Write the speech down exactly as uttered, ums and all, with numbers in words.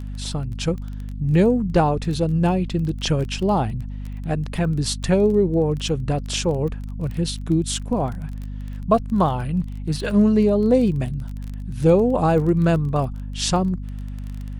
Sancho no doubt is a knight in the church line, and can bestow rewards of that sort on his good squire. But mine is only a layman, though I remember some